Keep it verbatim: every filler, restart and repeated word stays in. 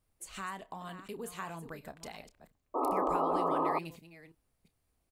had on, it was had on breakup day. You're probably wondering if you're